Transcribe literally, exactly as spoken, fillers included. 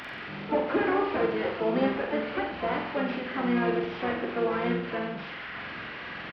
What could also do it for me is that this headset, when she's coming over to stroke with the Lions, and